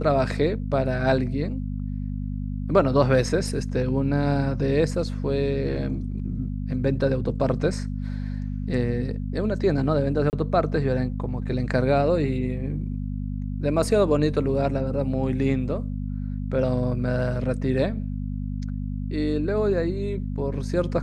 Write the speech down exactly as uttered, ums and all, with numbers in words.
trabajé para alguien, bueno, dos veces. Este, una de esas fue en en venta de autopartes. Eh, en una tienda, ¿no? De ventas de autopartes, yo era como que el encargado y demasiado bonito lugar, la verdad, muy lindo, pero me retiré. Y luego de ahí, por ciertas